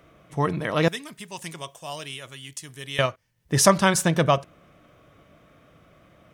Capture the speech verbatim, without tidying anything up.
important there. Like, I think when people think about quality of a YouTube video, they sometimes think about